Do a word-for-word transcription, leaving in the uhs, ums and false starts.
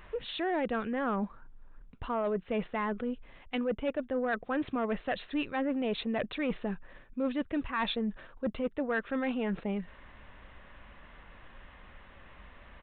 Sure, I don't know," Paula would say sadly, and would take up the work once more with such sweet resignation that Teresa, moved with compassion, would take the work from her hands, saying,